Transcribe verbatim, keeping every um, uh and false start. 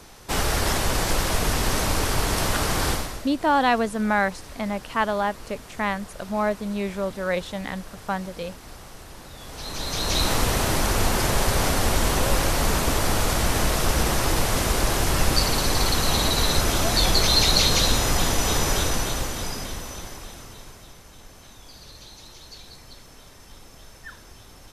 Methought I was immersed in a cataleptic trance of more than usual duration and profundity.